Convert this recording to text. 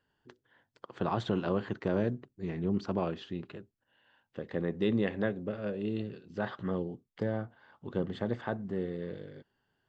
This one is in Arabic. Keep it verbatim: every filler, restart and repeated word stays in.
في العشر الأواخر كمان، يعني يوم سبعة وعشرين كده. فكان الدنيا هناك بقى إيه، زحمة وبتاع. وكان مش عارف حد